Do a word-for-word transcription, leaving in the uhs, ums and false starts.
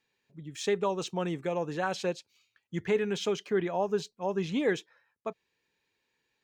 You've saved all this money. You've got all these assets. You paid into Social Security all this, all these years, but